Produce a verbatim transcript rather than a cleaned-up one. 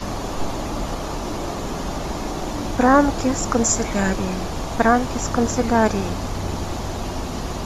Пранки с канцелярией, пранки с канцелярией.